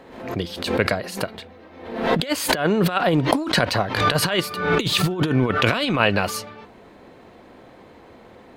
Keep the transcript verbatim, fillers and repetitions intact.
nicht begeistert. Gestern war ein guter Tag, das heißt, ich wurde nur dreimal nass.